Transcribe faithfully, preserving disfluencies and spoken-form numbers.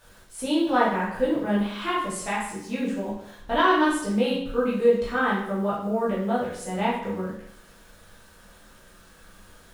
Seemed like I couldn't run half as fast as usual, but I must have made pretty good time from what Mort and Mother said afterward.